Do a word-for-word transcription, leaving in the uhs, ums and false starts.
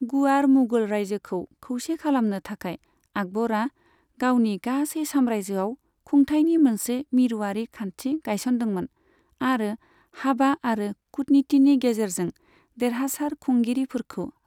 गुवार मुगल रायजोखौ खौसे खालामनो थाखाय आकबरआ गावनि गासै साम्रायजोआव खुंथायनि मोनसे मिरुआरि खान्थि गायसनदोंमोन आरो हाबा आरो कुटनीतिनि गेजेरजों देरहासार खुंगिरिफोरखौ